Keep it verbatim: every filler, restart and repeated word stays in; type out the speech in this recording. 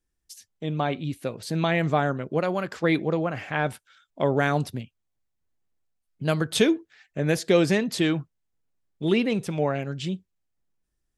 in my ethos, in my environment, what I want to create, what I want to have around me. Number two, and this goes into leading to more energy,